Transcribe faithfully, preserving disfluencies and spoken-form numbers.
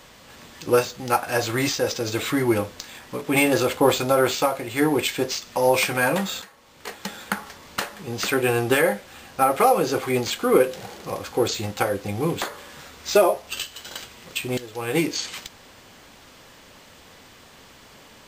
less not as recessed as the freewheel. What we need is, of course, another socket here which fits all Shimanos. Insert it in there. Now the problem is if we unscrew it, well, of course the entire thing moves. So what you need is one of these.